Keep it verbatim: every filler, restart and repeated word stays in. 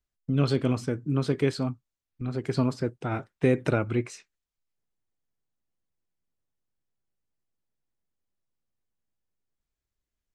No sé qué, los tet- no sé qué son. No sé qué son los teta, Tetra Bricks.